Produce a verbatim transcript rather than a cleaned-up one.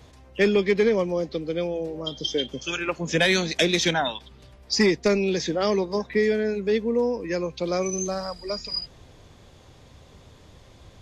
es lo que tenemos al momento, no tenemos más antecedentes. Sobre los funcionarios, ¿hay lesionados? Sí, están lesionados los dos que iban en el vehículo, ya los trasladaron en la ambulancia.